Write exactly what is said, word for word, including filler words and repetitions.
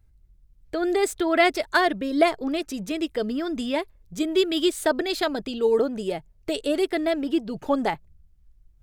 तुं'दे स्टोरै च हर बेल्लै उ'नें चीजें दी कमी होंदी ऐ जिं'दी मिगी सभनें शा मती लोड़ होंदी ऐ ते एह्दे कन्नै मिगी दुख होंदा ऐ।